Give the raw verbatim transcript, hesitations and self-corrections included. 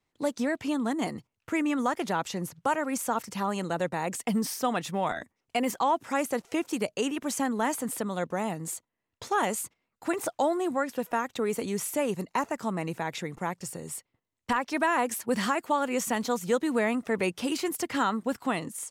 Like European linen, premium luggage options, buttery soft Italian leather bags, and so much more. And is all priced at fifty to eighty percent less than similar brands. Plus, Quince only works with factories that use safe and ethical manufacturing practices. Pack your bags with high-quality essentials you'll be wearing for vacations to come with Quince.